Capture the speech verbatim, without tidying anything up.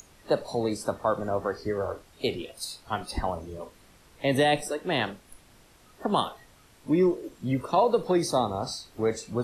the police department over here are idiots, I'm telling you. And Zach's like, ma'am, come on. We, you called the police on us, which was